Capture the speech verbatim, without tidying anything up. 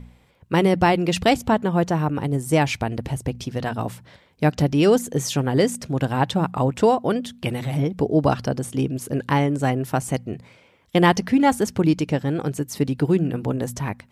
Meine beiden Gesprächspartner heute haben eine sehr spannende Perspektive darauf. Jörg Thaddeus ist Journalist, Moderator, Autor und generell Beobachter des Lebens in allen seinen Facetten. Renate Künast ist Politikerin und sitzt für die Grünen im Bundestag.